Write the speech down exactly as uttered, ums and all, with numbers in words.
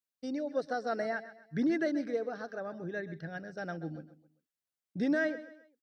बिनि अबस्था जानाया बिनि दायनिगिरियाबो हाग्रामा महिलारि बिथाङानो जानांगौमोन। दिनै